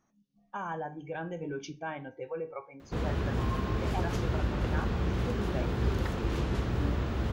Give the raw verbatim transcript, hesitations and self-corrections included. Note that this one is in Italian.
Ala di grande velocità e notevole propensione al trasimile, era soprannominato "Figlio di vento".